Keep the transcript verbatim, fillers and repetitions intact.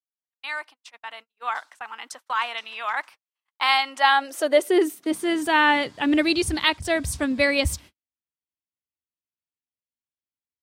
American trip out of New York because I wanted to fly out of New York. And um, so this is, this is uh, I'm going to read you some excerpts from various